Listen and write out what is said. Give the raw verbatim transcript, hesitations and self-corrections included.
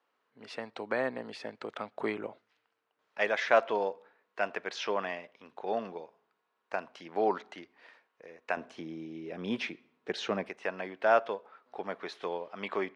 Mi sento bene, mi sento tranquillo. Hai lasciato tante persone in Congo, tanti volti, eh, tanti amici, persone che ti hanno aiutato, come questo amico di